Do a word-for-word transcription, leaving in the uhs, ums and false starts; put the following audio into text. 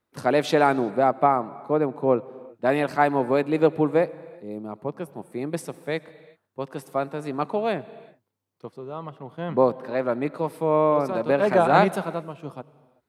התחלף שלנו, והפעם, קודם כל, דניאל חיימוב, אוהד ליברפול, ומהפודקאסט מופיעים בספק, פודקאסט פנטזי, מה קורה? טוב, תודה, מה שלומכם? בוא, תקרב למיקרופון, דבר חזק. רגע, אני צריך לדעת משהו אחד.